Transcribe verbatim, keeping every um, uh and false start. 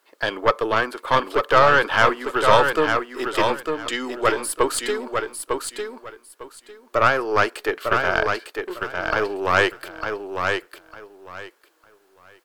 and what the lines of conflict are and how you resolve them. It didn't do what it's supposed to. What it's supposed to. What it's supposed to. But I liked it for that. I liked it for that. I like. I like. I like.